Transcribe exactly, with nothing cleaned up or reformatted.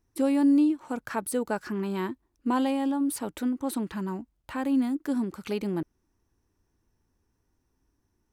जयननि हरखाब जौगाखांनाया मालयालम सावथुन फसंथानाव थारैनो गोहोम खोख्लैदोंमोन।